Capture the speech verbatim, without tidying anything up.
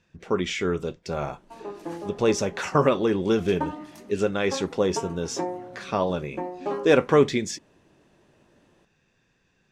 Pretty sure that uh, the place I currently live in is a nicer place than this colony. They had a protein